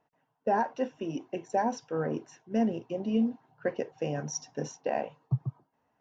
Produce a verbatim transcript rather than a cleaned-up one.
That defeat exasperates many Indian cricket fans to this day.